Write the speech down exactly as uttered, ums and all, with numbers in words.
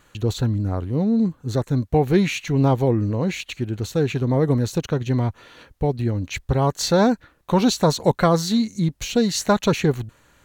do seminarium. Zatem po wyjściu na wolność, kiedy dostaje się do małego miasteczka, gdzie ma podjąć pracę, korzysta z okazji i przeistacza się w